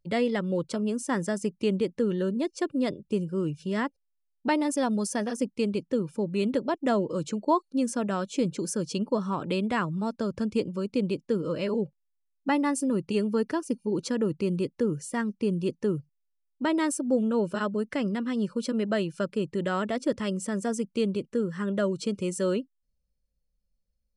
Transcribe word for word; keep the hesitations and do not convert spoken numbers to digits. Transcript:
Đây là một trong những sàn giao dịch tiền điện tử lớn nhất chấp nhận tiền gửi fiat. Binance là một sàn giao dịch tiền điện tử phổ biến được bắt đầu ở Trung Quốc nhưng sau đó chuyển trụ sở chính của họ đến đảo Malta thân thiện với tiền điện tử ở e u. Binance nổi tiếng với các dịch vụ trao đổi tiền điện tử sang tiền điện tử. Binance bùng nổ vào bối cảnh năm hai nghìn không trăm mười bảy và kể từ đó đã trở thành sàn giao dịch tiền điện tử hàng đầu trên thế giới.